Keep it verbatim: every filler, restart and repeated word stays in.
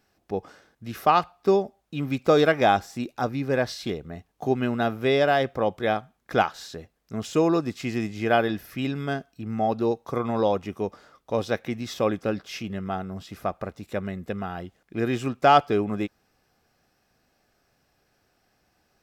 Di fatto invitò i ragazzi a vivere assieme, come una vera e propria classe. Non solo decise di girare il film in modo cronologico, cosa che di solito al cinema non si fa praticamente mai. Il risultato è uno dei